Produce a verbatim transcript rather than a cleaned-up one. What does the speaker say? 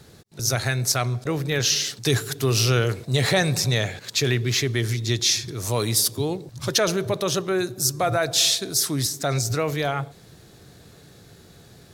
Zachęcam również tych, którzy niechętnie chcieliby siebie widzieć w wojsku, chociażby po to, żeby zbadać swój stan zdrowia,